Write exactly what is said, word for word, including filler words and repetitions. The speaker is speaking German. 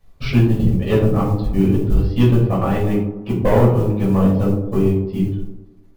Selbstständig im Ehrenamt für interessierte Vereine gebaut und gemeinsam projektiert.